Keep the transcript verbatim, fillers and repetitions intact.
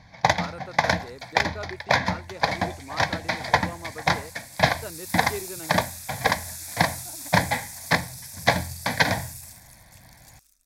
ಭಾರತದ ಬಗ್ಗೆ ಬೇಕಾಬಿಟ್ಟಿ ನಾಲ್ಗೆ ಹರಿಬಿಟ್ಟು ಮಾತಾಡಿದ ಒಬಾಮ ಬಗ್ಗೆ ಅಂತ ನೆತ್ತಿಗೇರಿದೆ ನಂಗೆ.